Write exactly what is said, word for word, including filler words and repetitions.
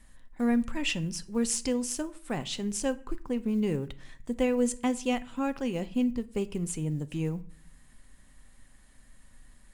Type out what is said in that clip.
Her impressions were still so fresh and so quickly renewed that there was as yet hardly a hint of vacancy in the view.